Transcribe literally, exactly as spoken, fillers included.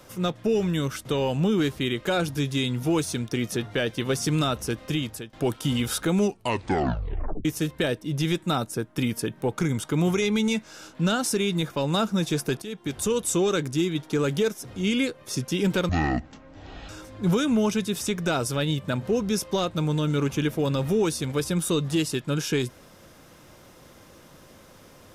Напомню, что мы в эфире каждый день в восемь тридцать пять и восемнадцать тридцать по киевскому, а там тридцать пять и девятнадцать тридцать по крымскому времени на средних волнах на частоте пятьсот сорок девять килогерц или в сети интернет. Вы можете всегда звонить нам по бесплатному номеру телефона восемь восемьсот десять ноль шесть